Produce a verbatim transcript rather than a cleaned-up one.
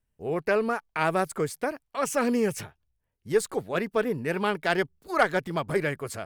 होटलमा आवाजको स्तर असहनीय छ, यसको वरिपरि निर्माण कार्य पुरा गतिमा भइरहेको छ।